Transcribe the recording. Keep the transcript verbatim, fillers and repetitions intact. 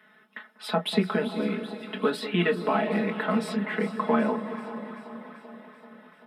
Subsequently, it was heated by a concentric coil.